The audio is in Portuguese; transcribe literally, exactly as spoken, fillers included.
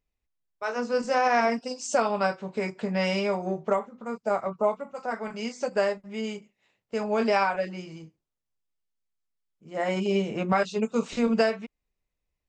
Mas às vezes é a intenção, né? Porque que nem o próprio, prota- o próprio protagonista deve ter um olhar ali. E aí, imagino que o filme deve